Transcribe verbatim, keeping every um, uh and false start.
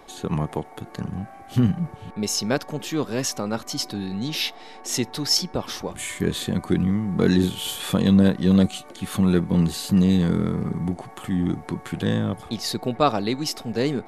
Ça me rapporte pas tellement. Mais si Matt Conture reste un artiste de niche, c'est aussi par choix. Je suis assez inconnu. Bah, les, enfin, il y en a, il y en a qui, qui font de la bande dessinée euh, beaucoup plus euh, populaire. Il se compare à Lewis Trondheim,